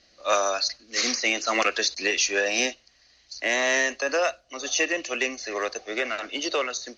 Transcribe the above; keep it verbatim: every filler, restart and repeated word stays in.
어 인생의 상황을 뜻을 주어해 에 때다 무슨 최근 돌링 식으로 더 되게 남 인지도는